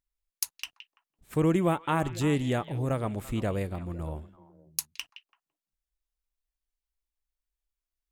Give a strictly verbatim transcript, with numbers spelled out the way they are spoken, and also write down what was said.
Bũrũri wa Algeria ũhũraga mũbira wega mũno.